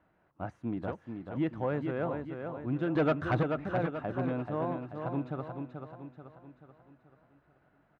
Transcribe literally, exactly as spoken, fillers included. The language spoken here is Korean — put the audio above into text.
맞습니다. 맞습니다. 이에 더해서요, 더해서요 운전자가 가속가 페달을 밟으면서 자동차가 자동차가 자동차가 자동차가 자동차가